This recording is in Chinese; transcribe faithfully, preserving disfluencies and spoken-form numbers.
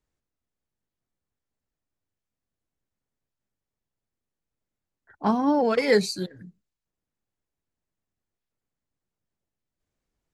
哦，我也是。